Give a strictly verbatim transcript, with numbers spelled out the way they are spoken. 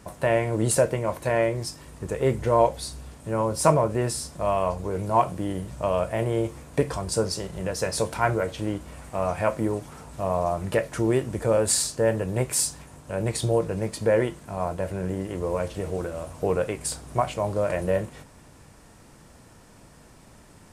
of tank, resetting of tanks, if the egg drops, you know, some of this uh, will not be uh, any big concerns in, in that sense. So time will actually uh, help you uh, get through it, because then the next the next mode, the next buried, uh, definitely it will actually hold the hold the eggs much longer, and then